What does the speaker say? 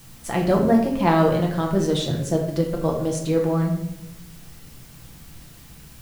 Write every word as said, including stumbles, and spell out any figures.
I don't like a cow in a composition, said the difficult Miss Dearborn.